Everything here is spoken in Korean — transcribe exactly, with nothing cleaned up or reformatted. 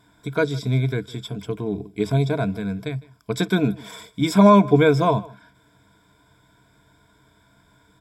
어디까지 진행이 될지 참 저도 예상이 잘 안 되는데 어쨌든 이 상황을 보면서